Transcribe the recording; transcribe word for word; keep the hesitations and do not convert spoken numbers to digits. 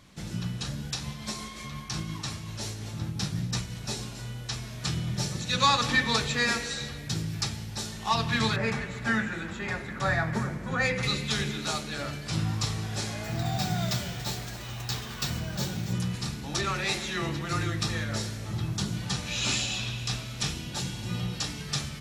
Let's give all the people a chance, all the people that hate the Stooges a chance to clap. Who, who hates the Stooges out there? Well, we don't hate you, we don't even care.